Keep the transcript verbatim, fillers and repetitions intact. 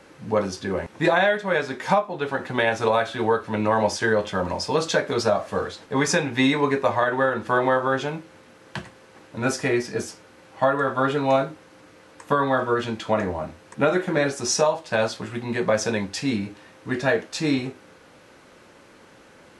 what it's doing. The iRTOY has a couple different commands that will actually work from a normal serial terminal, so let's check those out first. If we send V, we'll get the hardware and firmware version. In this case, it's hardware version one, firmware version twenty-one. Another command is the self-test, which we can get by sending T. If we type T,